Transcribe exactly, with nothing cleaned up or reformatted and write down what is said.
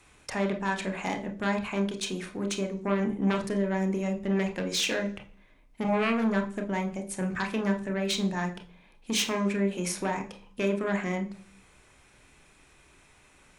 tied about her head a bright handkerchief which he had worn knotted around the open neck of his shirt, and rolling up the blankets and packing up the ration bag, he shouldered his swag, gave her a hand.